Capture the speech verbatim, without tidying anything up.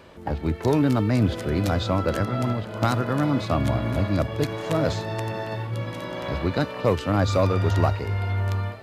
As we pulled into Main Street, I saw that everyone was crowded around someone, making a big fuss. As we got closer, I saw that it was Lucky.